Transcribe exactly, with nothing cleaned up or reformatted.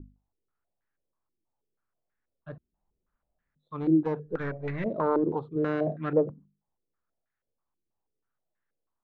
सुनील दत्त रहते हैं और उसमें मतलब